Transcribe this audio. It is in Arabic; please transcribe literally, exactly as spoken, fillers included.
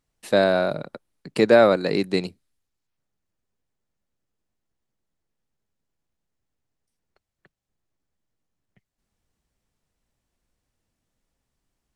فكده ولا ايه الدنيا؟